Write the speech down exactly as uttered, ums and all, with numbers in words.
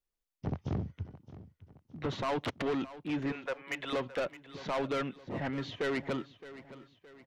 The South Pole is in the middle of the southern hemispherical.